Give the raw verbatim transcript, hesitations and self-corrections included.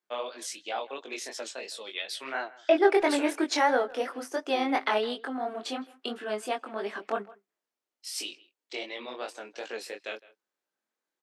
o ensillado, creo que le dicen salsa de soya. Es una, Es lo que es también he un, escuchado, que justo tienen ahí como mucha inf- influencia como de Japón. sí, tenemos bastantes recetas